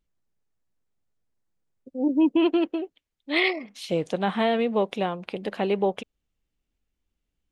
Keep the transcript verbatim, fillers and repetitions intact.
সে তো না হয় আমি বকলাম, কিন্তু খালি বকলাম